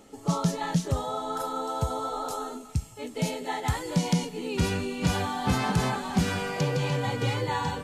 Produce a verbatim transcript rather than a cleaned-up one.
corazón, Él te dará alegría.